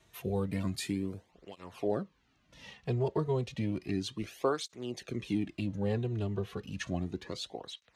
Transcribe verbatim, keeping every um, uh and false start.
four down to one oh four. And what we're going to do is we first need to compute a random number for each one of the test scores.